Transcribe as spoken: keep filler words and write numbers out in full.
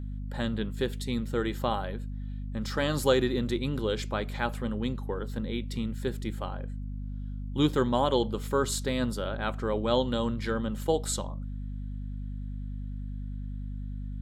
penned in fifteen thirty-five, and translated into English by Catherine Winkworth in eighteen fifty-five. Luther modeled the first stanza after a well-known German folk song.